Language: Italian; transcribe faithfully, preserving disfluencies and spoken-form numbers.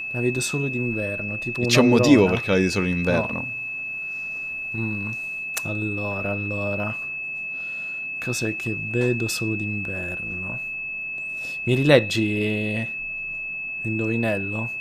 La vedo solo d'inverno, tipo una C'è un motivo perché la vedi solo d'inverno. No. Mm. Allora, allora. Cos'è che vedo solo d'inverno? Mi rileggi l'indovinello?